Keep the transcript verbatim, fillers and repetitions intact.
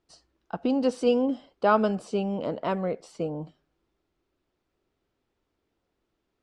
Apinder Singh, Daman Singh and Amrit Singh.